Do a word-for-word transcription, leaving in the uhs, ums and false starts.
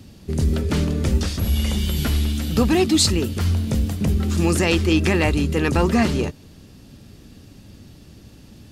Добре дошли в музеите и галериите на България.